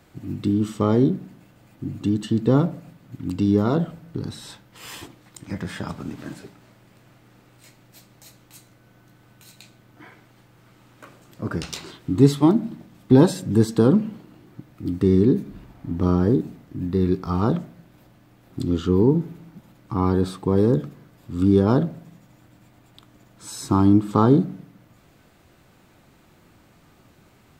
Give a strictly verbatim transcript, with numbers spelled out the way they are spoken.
D phi D theta D R plus let us sharpen the pencil. Okay, this one plus this term del by del r rho r square vr sin phi